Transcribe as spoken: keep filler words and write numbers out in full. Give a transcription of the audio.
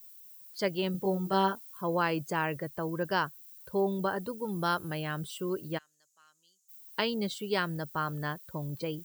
ꯆꯒꯦꯝꯄꯣꯝꯕ, ꯍꯋꯥꯏꯖꯥꯔꯒ ꯇꯧꯔꯒ ꯊꯣꯡꯕ ꯑꯗꯨꯒꯨꯝꯕ ꯃꯌꯥꯝꯁꯨ ꯌꯥꯝꯅ ꯄꯥꯝꯃꯤ, ꯑꯩꯅꯁꯨ ꯌꯥꯝꯅ ꯄꯥꯝꯅ ꯊꯣꯡꯖꯩ꯫